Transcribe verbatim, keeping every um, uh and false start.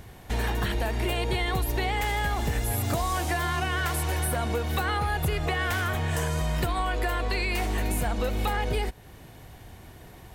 Отогреть не успел, сколько раз забывала тебя, только ты забывать не